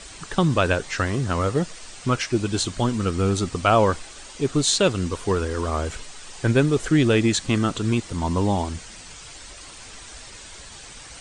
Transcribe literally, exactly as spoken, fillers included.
come by that train, however, much to the disappointment of those at the Bower. It was seven before they arrived, and then the three ladies came out to meet them on the lawn.